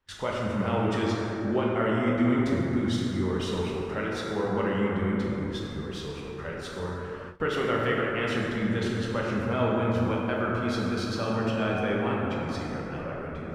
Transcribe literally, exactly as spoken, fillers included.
Question from Hal, which is, what are you doing to boost your social credit score? What are you doing to boost your social credit score? Person with our favorite answer to this week's question from Hal wins whatever piece of This Is Hell merchandise they want, which you can see right now.